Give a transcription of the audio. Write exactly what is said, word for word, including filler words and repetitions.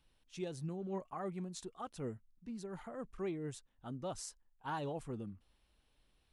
She has no more arguments to utter. These are her prayers, and thus I offer them.